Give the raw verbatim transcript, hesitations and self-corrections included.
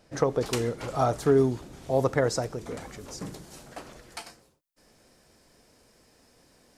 Tropic uh, through all the paracyclic reactions.